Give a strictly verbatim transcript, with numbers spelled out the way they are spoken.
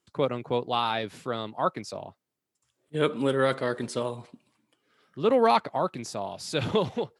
quote unquote live from Arkansas. Yep, Little Rock, Arkansas. Little Rock, Arkansas. So